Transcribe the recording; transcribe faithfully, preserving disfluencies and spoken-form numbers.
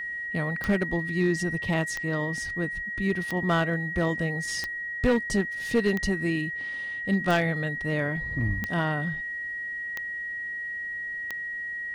you know, incredible views of the Catskills with beautiful modern buildings built to fit into the environment there. Mm. Uh,